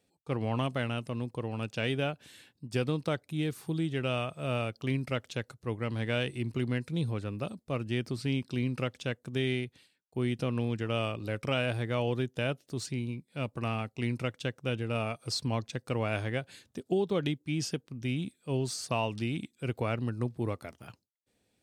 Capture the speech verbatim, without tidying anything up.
ਕਰਵਾਉਣਾ ਪੈਣਾ, ਤੁਹਾਨੂੰ ਕਰਵਾਉਣਾ ਚਾਹੀਦਾ ਜਦੋਂ ਤੱਕ ਕਿ ਇਹ ਫੁੱਲੀ ਜਿਹੜਾ ਕਲੀਨ ਟਰੱਕ ਚੈੱਕ ਪ੍ਰੋਗਰਾਮ ਹੈਗਾ ਇੰਪਲੀਮੈਂਟ ਨਹੀਂ ਹੋ ਜਾਂਦਾ। ਪਰ ਜੇ ਤੁਸੀਂ ਕਲੀਨ ਟਰੱਕ ਚੈੱਕ ਦੇ ਕੋਈ ਤੁਹਾਨੂੰ ਜਿਹੜਾ ਲੈਟਰ ਆਇਆ ਹੈਗਾ ਉਹਦੇ ਤਹਿਤ ਤੁਸੀਂ ਆਪਣਾ ਕਲੀਨ ਟਰੱਕ ਚੈੱਕ ਦਾ ਜਿਹੜਾ ਸਮੌਗ ਚੈੱਕ ਕਰਵਾਇਆ ਹੈਗਾ ਅਤੇ ਉਹ ਤੁਹਾਡੀ ਪੀ ਸਿਪ ਦੀ ਉਸ ਸਾਲ ਦੀ ਰਿਕੁਆਇਰਮੈਂਟ ਨੂੰ ਪੂਰਾ ਕਰਦਾ।